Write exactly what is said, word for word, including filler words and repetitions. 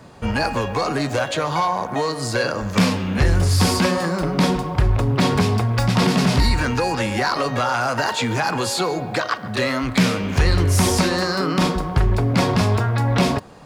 Never believe that your heart was ever missing. Even though the alibi that you had was so goddamn convincing.